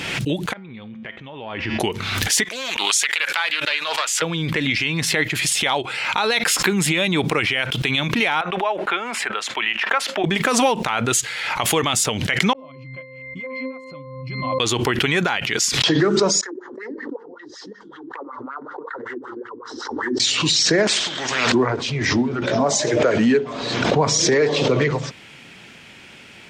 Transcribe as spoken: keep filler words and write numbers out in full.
o caminhão tecnológico. Segundo o secretário da Inovação e Inteligência Artificial, Alex Canziani, o projeto tem ampliado o alcance das políticas públicas voltadas à formação tecnológica e à geração de novas oportunidades. Chegamos a cinquenta municípios do Paraná com projeto de inovação. Esse sucesso do governador Ratinho Júnior, que a nossa secretaria, com a sete, também com a